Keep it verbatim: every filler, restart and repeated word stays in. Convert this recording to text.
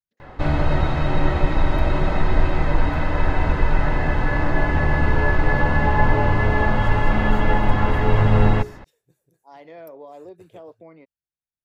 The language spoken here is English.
I know. Well, I lived in California